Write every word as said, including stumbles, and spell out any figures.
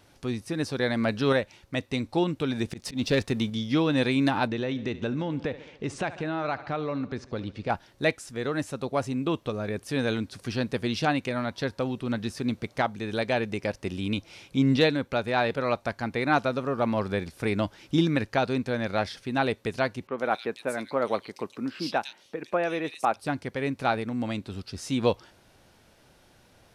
Posizione Soriana Maggiore mette in conto le defezioni certe di Ghiglione, Reina, Adelaide e Dalmonte e sa che non avrà Callon per squalifica. L'ex Verona è stato quasi indotto alla reazione dall'insufficiente Feliciani, che non ha certo avuto una gestione impeccabile della gara e dei cartellini. Ingenuo e plateale però l'attaccante Granata dovrà ora mordere il freno. Il mercato entra nel rush finale e Petracchi proverà a piazzare ancora qualche colpo in uscita per poi avere spazio anche per entrate in un momento successivo.